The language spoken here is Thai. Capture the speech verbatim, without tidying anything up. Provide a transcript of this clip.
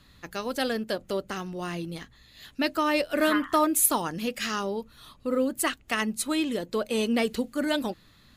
เขาก็เจริญเติบโตตามวัยเนี่ยแม่ก้อยเริ่มต้นสอนให้เขารู้จักการช่วยเหลือตัวเองในทุกเรื่องของ